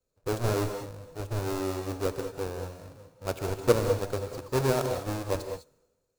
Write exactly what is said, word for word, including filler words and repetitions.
Poznajú, poznajú ľudia majú odporné zákazníci chodia a vy vlastne